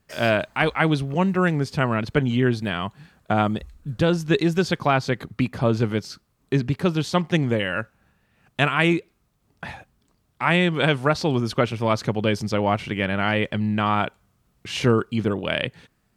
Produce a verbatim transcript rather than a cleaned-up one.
uh, I, I was wondering this time around. It's been years now. Um, does the is this a classic because of its is because there's something there, and I I have wrestled with this question for the last couple of days since I watched it again, and I am not sure either way.